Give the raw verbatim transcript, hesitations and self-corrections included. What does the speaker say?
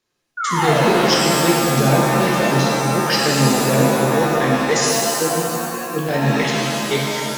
Zu der römisch geprägten Saalkirche aus Bruchstein-Modell gehören ein Westturm und ein Rechteck.